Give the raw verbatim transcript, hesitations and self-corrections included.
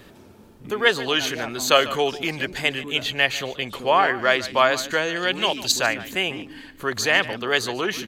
The resolution and the so-called independent international inquiry raised by Australia are not the same thing. For example, the resolution